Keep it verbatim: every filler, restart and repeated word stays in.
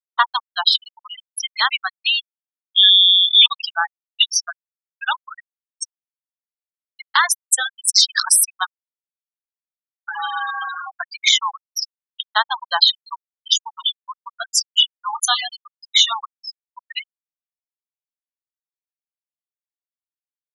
תת עבודה שכולל את זה, גם אם אני לא מכירה את זה, ולא כולל את זה. ואז צריך איזושהי חסימה בתקשורת. תת עבודה של טוב, יש פה משהו מאוד מאוד עצוב, שאני לא רוצה להיות בתקשורת, אוקיי?